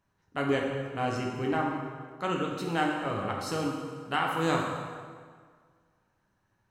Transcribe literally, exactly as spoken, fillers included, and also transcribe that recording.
Đặc biệt là dịp cuối năm, các lực lượng chức năng ở Lạng Sơn đã phối hợp